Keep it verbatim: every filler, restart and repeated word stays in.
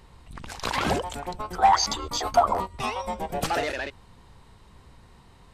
Class teacher.